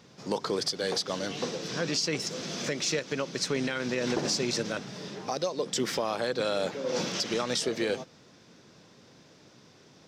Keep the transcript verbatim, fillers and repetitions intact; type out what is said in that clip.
Luckily today it's gone in. How do you see things shaping up between now and the end of the season then? I don't look too far ahead, uh, to be honest with you.